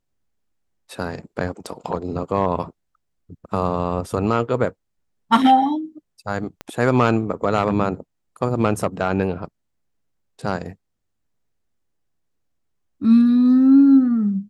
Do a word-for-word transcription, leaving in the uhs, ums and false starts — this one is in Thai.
ใช่ไปกับสองคนแล้วก็เอ่อส่วนมากก็แบบอ๋อใช้ใช้ประมาณแบบเวลาประมาณก็ประมาณสัปดาห์หนึ่งอะครับใช่อืม